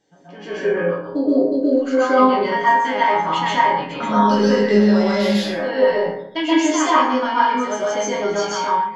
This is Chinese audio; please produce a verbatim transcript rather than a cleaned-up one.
就是护护护肤霜里面它自带防晒的那种。对对对，我也是。对，但是夏天的话，因为紫外线比较强